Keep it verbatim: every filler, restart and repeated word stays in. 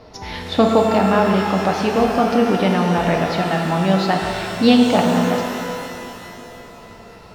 Su enfoque amable y compasivo contribuyen a una relación armoniosa y encarnan las